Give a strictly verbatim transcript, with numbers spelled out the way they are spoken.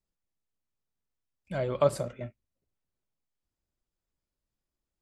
ايوه، اثر يعني.